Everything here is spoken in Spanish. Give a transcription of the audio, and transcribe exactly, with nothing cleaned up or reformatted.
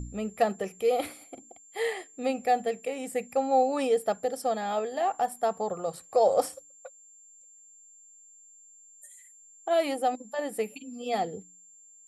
Me encanta el que, me encanta el que dice como, uy, esta persona habla hasta por los codos. Ay, esa me parece genial.